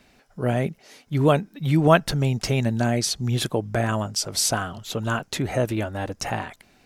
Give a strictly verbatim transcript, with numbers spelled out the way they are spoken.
right? You want you want to maintain a nice musical balance of sound, so not too heavy on that attack.